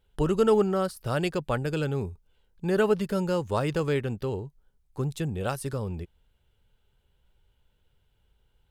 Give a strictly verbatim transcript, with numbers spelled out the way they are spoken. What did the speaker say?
పొరుగున ఉన్న స్థానిక పండగలను నిరవధికంగా వాయిదా వేయడంతో కొంచెం నిరాశగా ఉంది.